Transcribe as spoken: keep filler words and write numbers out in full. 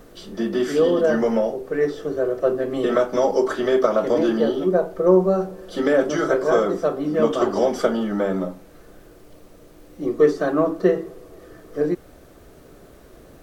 Des défis du moment, et maintenant opprimés par la pandémie, qui met à dure épreuve notre grande famille humaine.